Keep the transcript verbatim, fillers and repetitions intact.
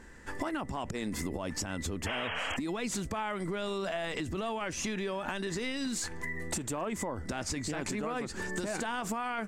Why not pop into the White Sands Hotel? The Oasis Bar and Grill uh, is below our studio, and it is to die for. That's exactly yeah, right. For. The yeah. staff are